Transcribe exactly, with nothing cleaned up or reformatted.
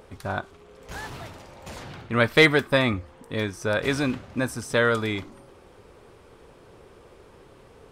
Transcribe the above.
like that. You know, my favorite thing is uh, isn't necessarily